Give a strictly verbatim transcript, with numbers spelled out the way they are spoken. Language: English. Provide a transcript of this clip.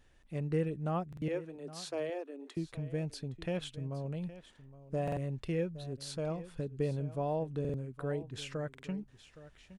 And did it not give in its sad and too convincing testimony that Antibes itself had been involved in a great destruction?